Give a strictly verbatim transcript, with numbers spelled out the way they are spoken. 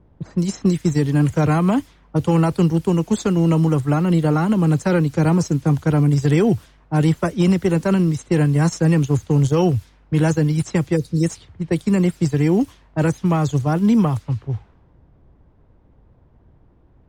Nisy ny fijeriana ny karama atao anatin'ny roa taona kosa no namolavolana ny lalàna manatsara ny karama sy ny tambokaraman'izy ireo ary efa eny am-pelantana ny ministeran'ny asa zany amin'izao fotoana izao. Milaza ny tsy hampiatso ny hetsika mpitakina nefa izy ireo raha tsy mahazo valiny mahafampo.